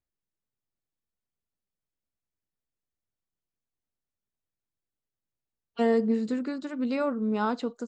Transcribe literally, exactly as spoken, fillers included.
Ee, Güldür Güldür'ü biliyorum ya. Çok da